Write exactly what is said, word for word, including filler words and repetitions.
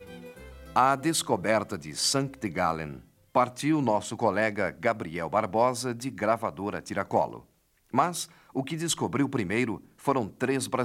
A descoberta de Sankt Gallen partiu nosso colega Gabriel Barbosa de Gravadora Tiracolo. Mas o que descobriu primeiro foram três brasileiros.